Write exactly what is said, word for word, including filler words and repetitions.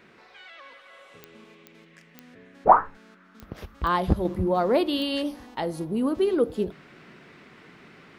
I hope you are ready, as we will be looking